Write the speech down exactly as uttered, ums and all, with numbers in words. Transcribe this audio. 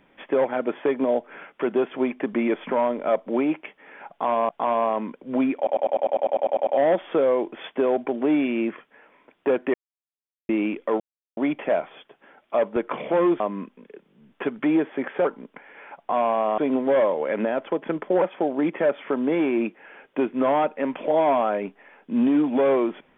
still have a signal for this week to be a strong up week. Uh, um, we also still believe that there will be a retest of the close um, to be a success uh, low, and that's what's important. Retest for me does not imply new lows